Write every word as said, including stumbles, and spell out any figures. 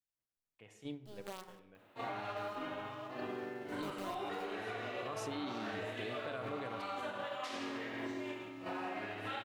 Qué simple pretende. No, sí, estoy esperando que no.